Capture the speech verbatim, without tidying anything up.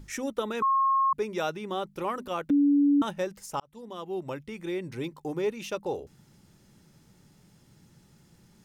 શું તમે શોપિંગ યાદીમાં ત્રણ carton Manna health sathu maavu multigrain drink ઉમેરી શકો?